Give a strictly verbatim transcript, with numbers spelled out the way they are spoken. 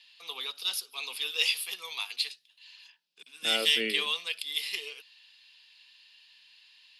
Cuando voy otras, cuando fui al D F, no manches. Dije, ah, sí. ¿Qué onda aquí?